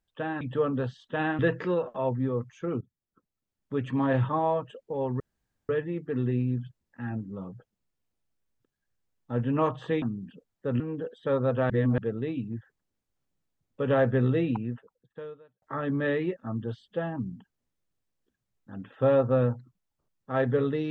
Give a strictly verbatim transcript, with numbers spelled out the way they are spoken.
stand to understand little of your truth, which my heart already believes and loves. I do not seek the land so that I may believe, but I believe so that I may understand. And further, I believe